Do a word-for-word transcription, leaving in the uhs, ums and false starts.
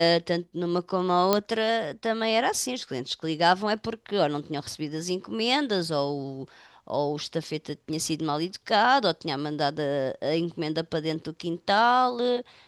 Uh, tanto numa como a outra, também era assim. Os clientes que ligavam é porque ou não tinham recebido as encomendas, ou, o- ou o estafeta tinha sido mal educado, ou tinha mandado a, a encomenda para dentro do quintal.